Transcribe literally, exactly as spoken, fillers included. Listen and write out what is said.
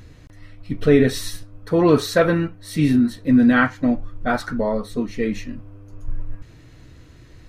He played a total of seven seasons in the National Basketball Association.